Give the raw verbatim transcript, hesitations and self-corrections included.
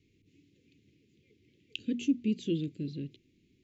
хочу пиццу заказать